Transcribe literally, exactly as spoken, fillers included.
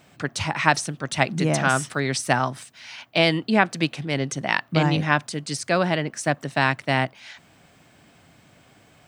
prote- have some protected yes. time for yourself. And you have to be committed to that. Right. And you have to just go ahead and accept the fact that